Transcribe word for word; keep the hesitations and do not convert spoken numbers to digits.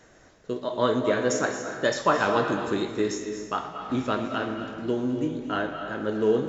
So on the other side, that's why I want to create this. But if I'm, I'm lonely, I'm, I'm alone,